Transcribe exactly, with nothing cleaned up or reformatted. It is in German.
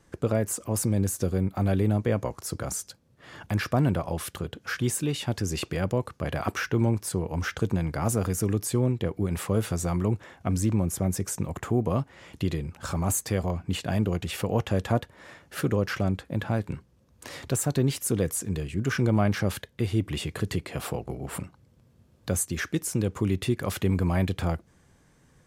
bereits Außenministerin Annalena Baerbock zu Gast. Ein spannender Auftritt. Schließlich hatte sich Baerbock bei der Abstimmung zur umstrittenen Gaza-Resolution der U N-Vollversammlung am siebenundzwanzigsten Oktober, die den Hamas-Terror nicht eindeutig verurteilt hat, für Deutschland enthalten. Das hatte nicht zuletzt in der jüdischen Gemeinschaft erhebliche Kritik hervorgerufen. Dass die Spitzen der Politik auf dem Gemeindetag